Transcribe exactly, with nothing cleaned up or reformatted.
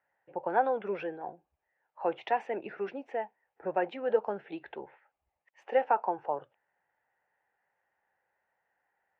pokonaną drużyną, choć czasem ich różnice prowadziły do konfliktów. Strefa komfortu.